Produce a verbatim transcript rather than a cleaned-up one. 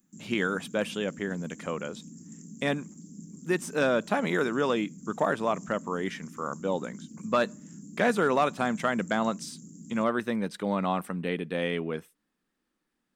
here, especially up here in the Dakotas. And it's a time of year that really requires a lot of preparation for our buildings. But guys are a lot of time trying to balance, you know, everything that's going on from day to day with